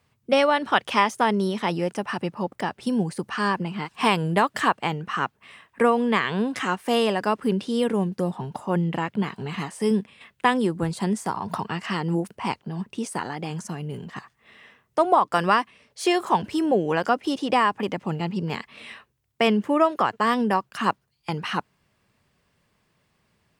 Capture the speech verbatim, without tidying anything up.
Day วัน Podcast ตอนนี้ค่ะยุ้ยจะพาไปพบกับพี่หมูสุภาพนะคะแห่ง Dog Club and Pub โรงหนังคาเฟ่แล้วก็พื้นที่รวมตัวของคนรักหนังนะคะซึ่งตั้งอยู่บนชั้นสองของอาคาร Wolfpack เนาะที่ศาลาแดงซอยหนึ่งค่ะต้องบอกก่อนว่าชื่อของพี่หมูแล้วก็พี่ธิดาผลิตผลการพิมพ์เนี่ยเป็นผู้ร่วมก่อตั้ง Dog Club and Pub